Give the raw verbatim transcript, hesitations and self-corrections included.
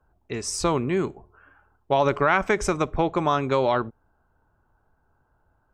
is so new. While the graphics of the Pokemon Go are